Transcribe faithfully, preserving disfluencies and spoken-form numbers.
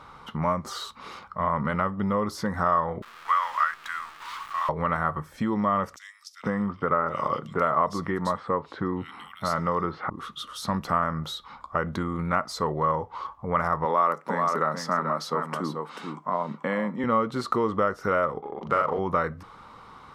months. Um, and I've been noticing how well I do uh, when I have a few amount of things, things that I uh, that I obligate myself to. I notice how sometimes I do not so well when I have a lot of things lot that of I things assign that myself, I assign to. myself to. Um, and, you know, it just goes back to that that old idea